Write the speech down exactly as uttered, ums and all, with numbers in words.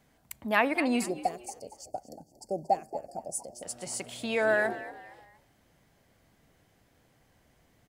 Now you're going to use your back stitch button. Let's go backward a couple stitches to secure